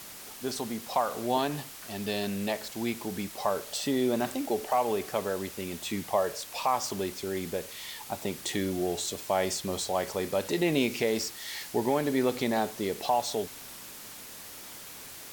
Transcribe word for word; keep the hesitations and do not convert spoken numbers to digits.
this will be part one, and then next week will be part two. And I think we'll probably cover everything in two parts, possibly three, but I think two will suffice most likely. But in any case, we're going to be looking at the Apostle